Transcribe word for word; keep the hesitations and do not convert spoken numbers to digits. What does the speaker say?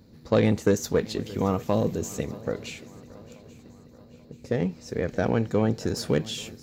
plug into the switch if you want to follow this same approach. Okay, so we have that one going to the switch.